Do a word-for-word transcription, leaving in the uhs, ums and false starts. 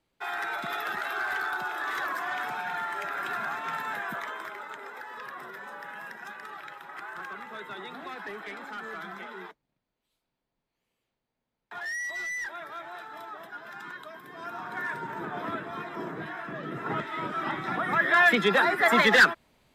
咁佢就應該俾警察上嘅。禁止這樣，禁止這樣。